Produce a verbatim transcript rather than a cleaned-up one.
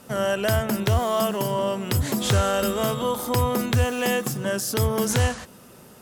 علم دارم شرق بخون دلت نسوزه